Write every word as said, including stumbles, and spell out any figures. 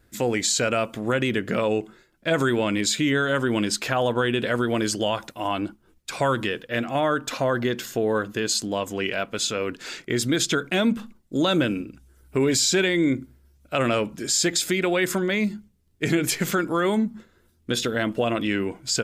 fully set up, ready to go. Everyone is here. Everyone is calibrated. Everyone is locked on target. And our target for this lovely episode is Mister Emp Lemon, who is sitting, I don't know, six feet away from me in a different room. Mister Emp, why don't you say